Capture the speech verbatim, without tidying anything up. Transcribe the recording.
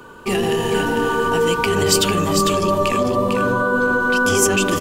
avec un instrument médical, le tissage de